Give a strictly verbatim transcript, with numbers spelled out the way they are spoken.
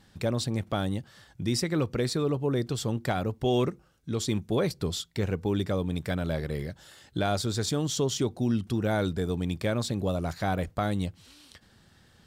en España, dice que los precios de los boletos son caros por los impuestos que República Dominicana le agrega. La Asociación Sociocultural de Dominicanos en Guadalajara, España,